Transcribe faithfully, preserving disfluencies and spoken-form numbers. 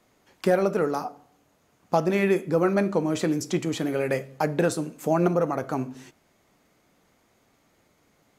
കേരളത്തിലുള്ള പതിനേഴ് government commercial ഇൻസ്റ്റിറ്റ്യൂഷനുകളുടെ അഡ്രസ്സും ഫോൺ നമ്പറും അടക്കം